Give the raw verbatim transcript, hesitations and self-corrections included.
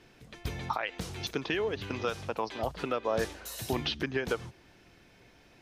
Hi, ich bin Theo, ich bin seit zweitausendachtzehn dabei und bin hier in der